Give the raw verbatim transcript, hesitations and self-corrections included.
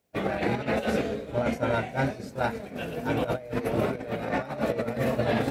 Kita ini melaksanakan islah antara R W dengan